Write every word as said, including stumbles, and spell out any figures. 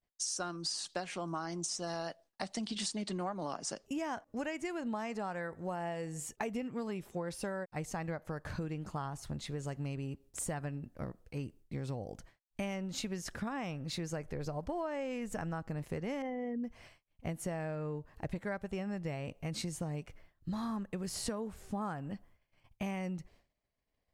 some special mindset. I think you just need to normalize it. Yeah. What I did with my daughter was I didn't really force her. I signed her up for a coding class when she was like maybe seven or eight years old. And she was crying. She was like, there's all boys. I'm not going to fit in. And so I pick her up at the end of the day and she's like, Mom, it was so fun. And